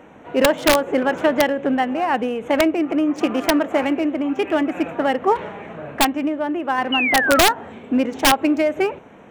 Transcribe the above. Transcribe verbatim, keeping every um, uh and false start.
ఈరోజు show silver show జరుగుతుందండి. అది సెవెంటీన్త్ నుంచి డిసెంబర్ సెవెంటీన్త్ నుంచి ట్వంటీ సిక్స్త్ వరకు కంటిన్యూగా ఉంది. ఈ వారం అంతా కూడా మీరు షాపింగ్ చేసి